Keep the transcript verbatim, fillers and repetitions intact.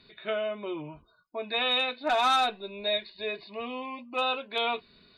Make her move. One day it's hard, the next it's smooth, but a girl